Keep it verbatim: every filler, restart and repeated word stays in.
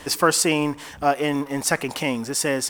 This first scene uh, in, in Second Kings. It says,